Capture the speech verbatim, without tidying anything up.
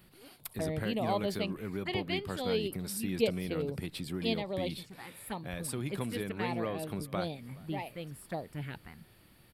Is or, a par- you know, you know all those things. A, a real bubbly personality. You can see his demeanor on the pitch. He's really in upbeat. A relationship at some point. Uh, so he it's comes in, ring rose comes back. When these right. things start to happen.